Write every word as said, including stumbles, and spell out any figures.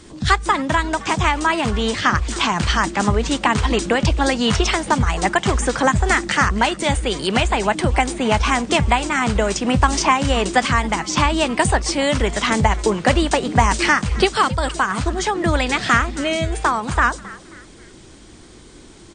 คัดสรรรังนกแท้ๆมาอย่างดีค่ะแถมผ่านกรรมวิธีการผลิตด้วยเทคโนโลยีที่ทันสมัยแล้วก็ถูกสุขลักษณะค่ะไม่เจือสีไม่ใส่วัตถุกันเสียแถมเก็บได้นานโดยที่ไม่ต้องแช่เย็นจะทานแบบแช่เย็นก็สดชื่นหรือจะทานแบบอุ่นก็ดีไปอีกแบบค่ะทิพย์ขอเปิดฝาให้คุณผู้ชมดูเลยนะคะหนึ่ง สอง สาม